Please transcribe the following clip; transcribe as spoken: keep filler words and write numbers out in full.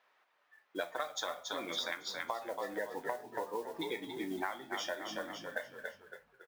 La traccia Innocence parla degli avvocati corrotti e di criminali che scegliono di